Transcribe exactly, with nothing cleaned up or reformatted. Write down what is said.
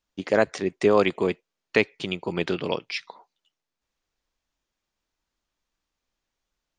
di carattere teorico e tecnico-metodologico.